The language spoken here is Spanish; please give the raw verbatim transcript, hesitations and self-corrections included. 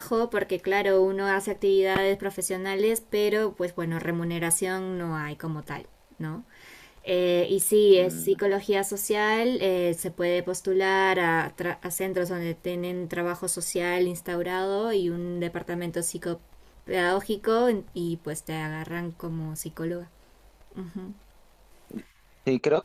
porque claro, uno hace actividades profesionales, pero pues bueno, remuneración no hay como tal, ¿no? Eh, y sí, es psicología social, eh, se puede postular a, tra- a centros donde tienen trabajo social instaurado y un departamento psicopedagógico y pues te agarran como psicóloga. Uh-huh. Sí, creo